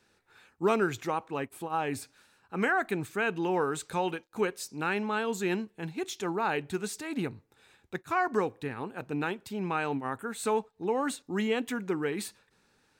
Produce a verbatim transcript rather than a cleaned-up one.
Runners dropped like flies. American Fred Lors called it quits nine miles in and hitched a ride to the stadium. The car broke down at the nineteen-mile marker, so Lors re-entered the race,